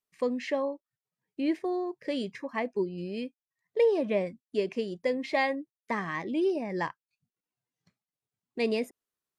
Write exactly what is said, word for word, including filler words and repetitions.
丰收，渔夫可以出海捕鱼，猎人也可以登山打猎了。每年